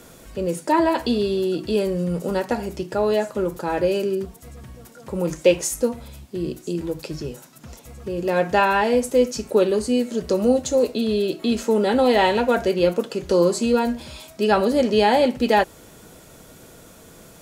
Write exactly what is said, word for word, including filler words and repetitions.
en escala y, y en una tarjetica voy a colocar el, como el texto y, y lo que lleva. Eh, la verdad este chicuelo sí disfrutó mucho y, y fue una novedad en la guardería porque todos iban, digamos, el día del pirata.